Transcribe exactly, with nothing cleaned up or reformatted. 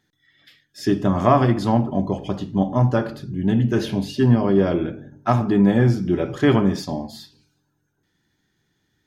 C'est un rare exemple encore pratiquement intact d'une habitation seigneuriale ardennaise de la pré-Renaissance.